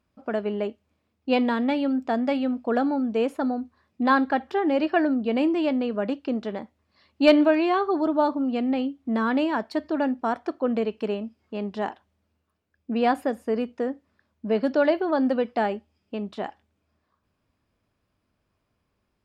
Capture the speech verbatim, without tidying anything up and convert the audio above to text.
படவில்லை. என் அன்னையும் தந்தையும் குலமும் தேசமும் நான் கற்ற நெறிகளும் இணைந்து என்னை வடிக்கின்றன. என் வழியாக உருவாகும் என்னை நானே அச்சத்துடன் பார்த்து கொண்டிருக்கிறேன் என்றார். வியாசர் சிரித்து, வெகு தொலைவு வந்துவிட்டாய் என்றார்.